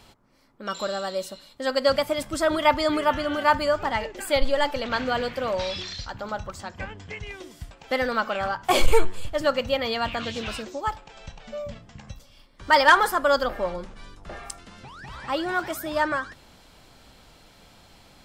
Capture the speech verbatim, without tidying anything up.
No me acordaba de eso. Entonces lo que tengo que hacer es pulsar muy rápido, muy rápido, muy rápido para ser yo la que le mando al otro a tomar por saco. Pero no me acordaba. Es lo que tiene llevar tanto tiempo sin jugar. Vale, vamos a por otro juego. Hay uno que se llama